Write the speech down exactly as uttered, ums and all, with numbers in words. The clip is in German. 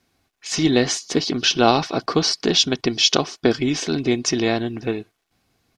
Sie lässt sich im Schlaf akustisch mit dem Stoff berieseln, den sie lernen will.